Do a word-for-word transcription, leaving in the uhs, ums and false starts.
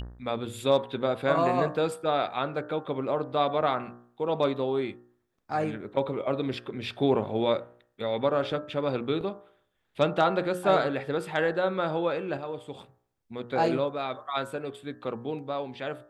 ما بالظبط بقى فاهم، لان انت اه. يا اسطى عندك كوكب الارض ده عباره عن كره بيضاويه. ايوه. يعني كوكب الارض مش مش كوره، هو عباره شب شبه البيضه. فانت عندك لسه ايوه. الاحتباس الحراري ده ما هو الا هواء سخن، مت- اللي ايوه. هو بقى عباره عن ثاني اكسيد الكربون بقى ومش عارف.